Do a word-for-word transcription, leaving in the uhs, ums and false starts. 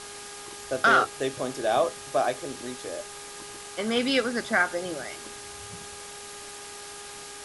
that they, oh. they pointed out, but I couldn't reach it. And maybe it was a trap anyway.